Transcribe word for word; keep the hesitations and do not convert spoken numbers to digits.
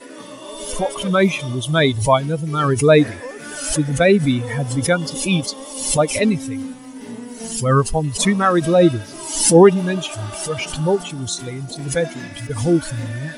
Proclamation was made by another married lady that the baby had begun to eat like anything, whereupon the two married ladies, already mentioned, rushed tumultuously into the bedroom to behold him there.